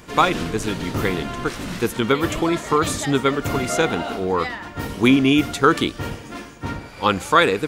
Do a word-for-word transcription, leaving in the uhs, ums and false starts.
Biden visited Ukraine and Turkey. That's November twenty-first to November twenty-seventh, or We Need Turkey. On Friday, the